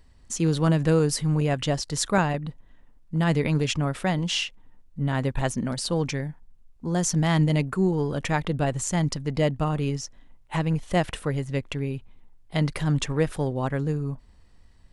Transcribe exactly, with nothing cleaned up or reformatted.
He was one of those whom we have just described, neither English nor French, neither peasant nor soldier, less a man than a ghoul attracted by the scent of the dead bodies, having theft for his victory, and come to riffle Waterloo.